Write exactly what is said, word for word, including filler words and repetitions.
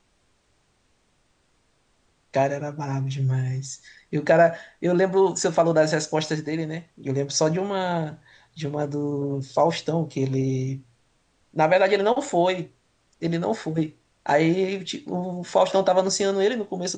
Cara, era brabo demais. E o cara, eu lembro, você falou das respostas dele, né? Eu lembro só de uma, de uma do Faustão, que ele, na verdade, ele não foi. Ele não foi. Aí, tipo, o Faustão tava anunciando ele no começo